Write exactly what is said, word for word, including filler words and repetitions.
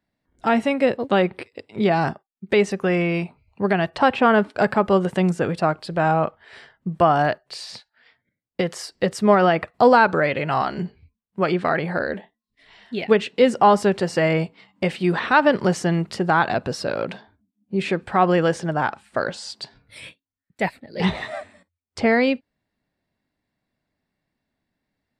I think it, like, yeah, basically, we're going to touch on a, a couple of the things that we talked about, but it's it's more like elaborating on what you've already heard. Yeah. Which is also to say, if you haven't listened to that episode, you should probably listen to that first. Definitely. Terry?